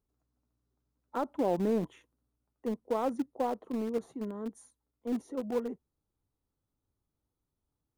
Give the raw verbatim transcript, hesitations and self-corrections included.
Atualmente, tem quase quatro mil assinantes em seu boletim.